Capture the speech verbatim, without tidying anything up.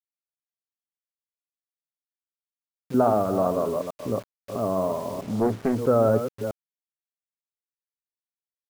لا لا لا لا لا. آه ممكن انت